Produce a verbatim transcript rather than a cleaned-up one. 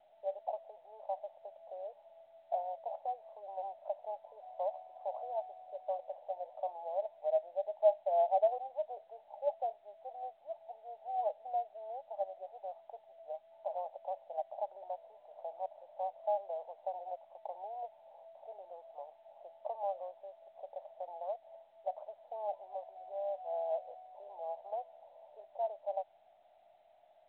il y a des procédures à respecter. Euh, pour ça, il faut une administration qui est forte, il faut réinvestir dans le personnel communal. Voilà, des aides coiffeurs. Alors, au niveau des, des frontaliers, quelles mesures pourriez-vous imaginer pour améliorer leur quotidien? Alors, je pense que la problématique vraiment très centrale au sein de notre commune, c'est le logement. C'est comment loger toutes ces personnes-là. La pression immobilière euh, est énorme et ça, les salariés